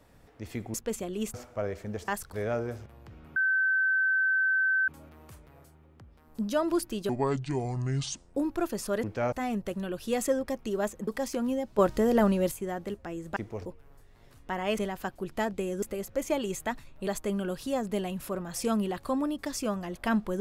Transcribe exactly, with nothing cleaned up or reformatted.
dificultades especialistas para defender estas propiedades. John Bustillo Bayones, un profesor en tecnologías educativas, educación y deporte de la Universidad del País Vasco. Para eso, la Facultad de Educación especialista en las tecnologías de la información y la comunicación al campo educativo.